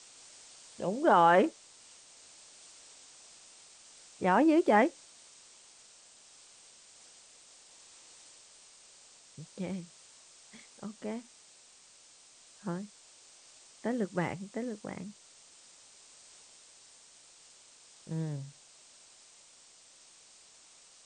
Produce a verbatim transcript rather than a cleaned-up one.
Đúng rồi. Giỏi dữ trời. Ok. Ok. Thôi. Tới lượt bạn, tới lượt bạn. Ừ.